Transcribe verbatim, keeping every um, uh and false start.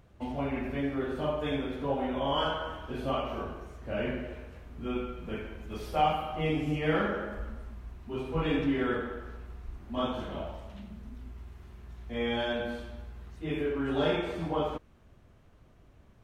Pointing your finger at something that's going on is not true. Okay? The, the, the stuff in here was put in here months ago. And if it relates to what's